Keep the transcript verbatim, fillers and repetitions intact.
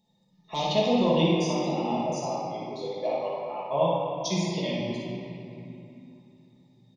حرکت واقعی به سمت عمل و سرمایه‌گذاری در راهنماها، چیزی که امروز می‌بینیم.